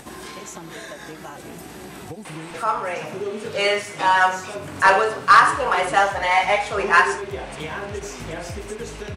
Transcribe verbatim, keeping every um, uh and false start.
Comrade is, um, I was asking myself, and I actually asked